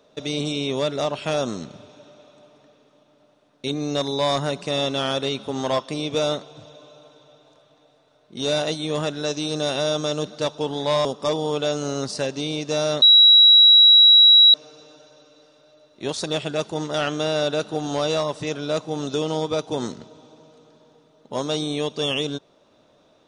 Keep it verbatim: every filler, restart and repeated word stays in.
به والأرحام إن الله كان عليكم رقيبا يا أيها الذين آمنوا اتقوا الله قولا سديدا يصلح لكم أعمالكم ويغفر لكم ذنوبكم ومن يطع